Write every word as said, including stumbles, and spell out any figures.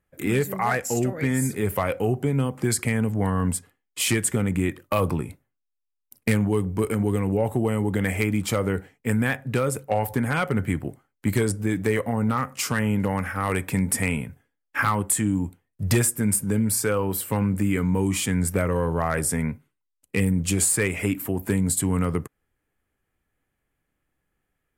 if I open, if I open up this can of worms, shit's going to get ugly. And we're, and we're going to walk away and we're going to hate each other. And that does often happen to people because they, they are not trained on how to contain, how to distance themselves from the emotions that are arising and just say hateful things to another person.